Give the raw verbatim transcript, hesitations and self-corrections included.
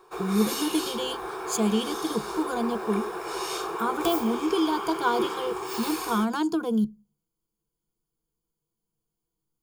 ഓടുന്നതിനിടയിൽ ശരീരത്തിൽ ഉപ്പ് കുറഞ്ഞപ്പോൾ അവിടെ മുൻപില്ലാത്ത കാര്യങ്ങൾ ഞാൻ കാണാൻ തുടങ്ങി.